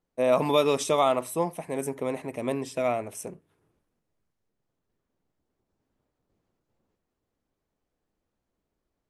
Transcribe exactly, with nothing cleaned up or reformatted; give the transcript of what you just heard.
آه، هم بدأوا يشتغلوا على نفسهم، فاحنا لازم كمان احنا كمان نشتغل على نفسنا.